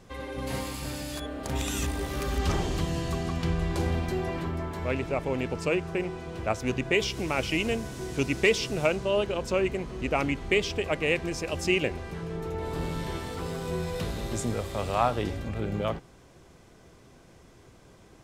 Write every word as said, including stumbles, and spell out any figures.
Weil ich davon überzeugt bin, dass wir die besten Maschinen für die besten Handwerker erzeugen, die damit beste Ergebnisse erzielen. Wir sind der Ferrari unter den Märkten.